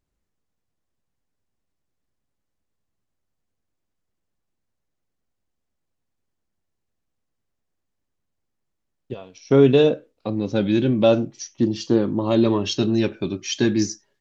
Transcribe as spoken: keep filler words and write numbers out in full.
Ya şöyle anlatabilirim. Ben küçükken işte mahalle maçlarını yapıyorduk. İşte biz